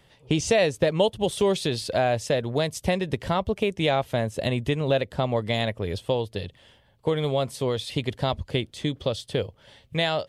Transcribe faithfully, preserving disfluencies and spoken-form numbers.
He says that multiple sources uh, said Wentz tended to complicate the offense, and he didn't let it come organically, as Foles did. According to one source, he could complicate two plus two. Now,